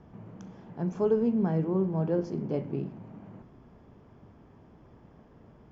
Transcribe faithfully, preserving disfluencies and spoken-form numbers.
I'm following my role models in that way.